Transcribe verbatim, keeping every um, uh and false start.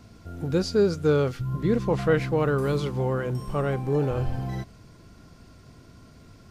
This is the beautiful freshwater reservoir in Paraibuna.